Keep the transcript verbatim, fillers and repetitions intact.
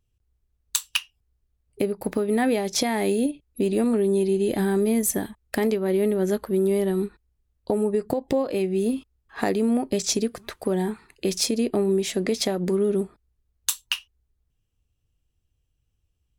Ebikopo bina bya chai biri omu runyiriri aha meeza kandi bariyo nibaza kubinyweramu. Omu bikopo ebi harimu ekirikutukura ekiri omu maisho g'ekya bururu.